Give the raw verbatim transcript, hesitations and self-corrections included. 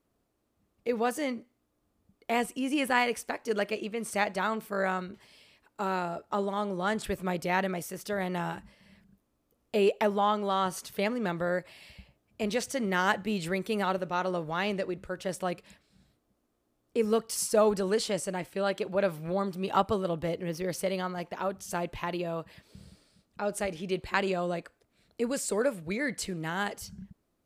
it wasn't as easy as I had expected. Like I even sat down for um uh, a long lunch with my dad and my sister and uh, a, a long lost family member. And just to not be drinking out of the bottle of wine that we'd purchased, like it looked so delicious. And I feel like it would have warmed me up a little bit. And as we were sitting on like the outside patio, outside heated patio, like it was sort of weird to not